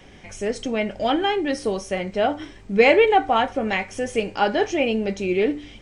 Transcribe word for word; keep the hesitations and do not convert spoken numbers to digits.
access to an online resource center wherein, apart from accessing other training material,